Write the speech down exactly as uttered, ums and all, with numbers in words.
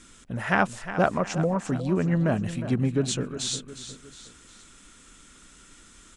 and half that much more for you and your men if you give me good service.